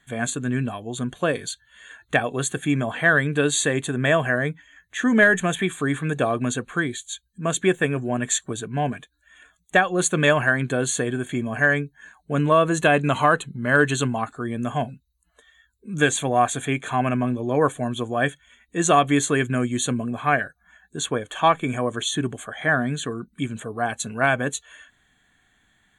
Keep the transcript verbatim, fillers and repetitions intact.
advanced of the new novels and plays. Doubtless the female herring does say to the male herring, true marriage must be free from the dogmas of priests. It must be a thing of one exquisite moment. Doubtless the male herring does say to the female herring, when love has died in the heart, marriage is a mockery in the home. This philosophy, common among the lower forms of life, is obviously of no use among the higher. This way of talking, however suitable for herrings, or even for rats and rabbits,